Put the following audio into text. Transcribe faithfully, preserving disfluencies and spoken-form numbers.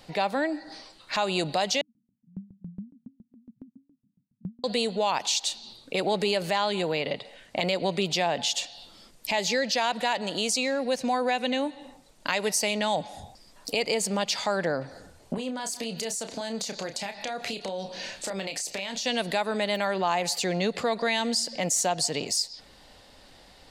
govern, how you budget will be watched, it will be evaluated, and it will be judged. Has your job gotten easier with more revenue? I would say no. It is much harder. We must be disciplined to protect our people from an expansion of government in our lives through new programs and subsidies.